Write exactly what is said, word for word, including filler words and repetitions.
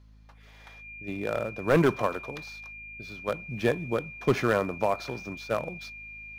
The uh, the render particles, this is what gen what push around the voxels themselves.